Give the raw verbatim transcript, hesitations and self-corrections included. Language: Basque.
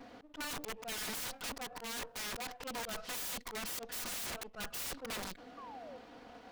eta arraztutako indarkeria fisiko, sexual eta psikologico.